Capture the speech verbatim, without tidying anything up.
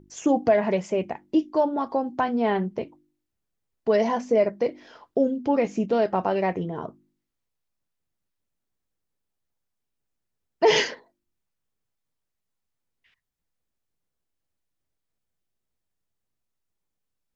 súper receta. Y como acompañante, puedes hacerte un purecito de papa gratinado.